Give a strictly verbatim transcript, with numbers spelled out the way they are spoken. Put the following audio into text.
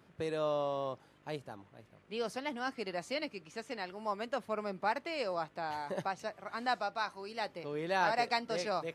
pero ahí estamos, ahí estamos. Digo, ¿son las nuevas generaciones que quizás en algún momento formen parte o hasta... anda papá, jubilate, jubilate. Ahora canto de, yo? De,